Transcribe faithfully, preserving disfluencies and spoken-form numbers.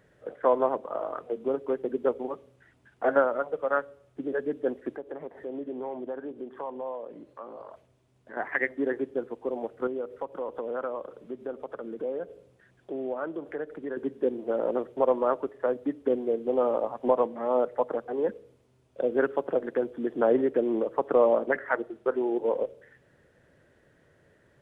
ان شاء الله هبقى مجهودات كويسه جدا في مصر. انا عندي قناعه كبيره جدا في كابتن احمد السميدي ان هو مدرب ان شاء الله يبقى حاجه كبيره جدا في الكره المصريه في فتره صغيره جدا الفتره اللي جايه، وعنده امكانيات كبيره جدا. انا بتمرن معاه كنت سعيد جدا ان انا هتمرن معاه فتره ثانيه غير الفتره اللي كانت في الاسماعيلي، كان فتره ناجحه بالنسبه له